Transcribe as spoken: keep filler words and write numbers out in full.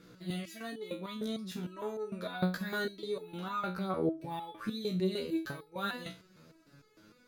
Enjura negwa nyingi munonga kandi omwaka ogwahiire ekagwa